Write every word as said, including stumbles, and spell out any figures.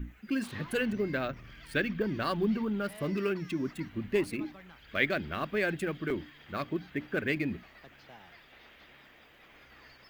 Cyclist హెచ్చరించకుండా సరిగ్గా నా ముందు ఉన్న సందులో నుంచి వచ్చి గుద్దేసి పైగా నాపై అరిచినప్పుడు నాకు తిక్క రేగింది.